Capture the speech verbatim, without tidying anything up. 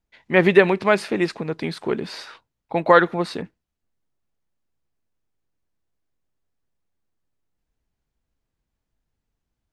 Minha vida é muito mais feliz quando eu tenho escolhas. Concordo com você.